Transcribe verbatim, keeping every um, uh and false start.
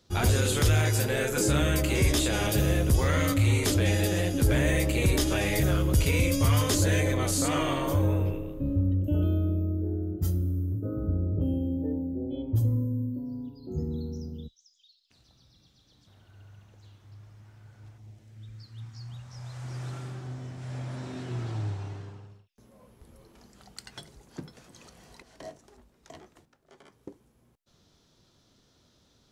I just relax and as the sun keeps shining and the world keeps spinning and the band keeps playing, I'ma keep on singing my song.